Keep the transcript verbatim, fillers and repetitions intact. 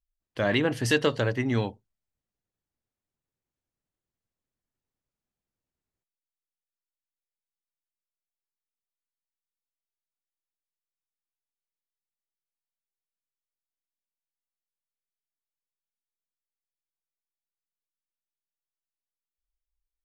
تقريبا في ستة وتلاتين يوم.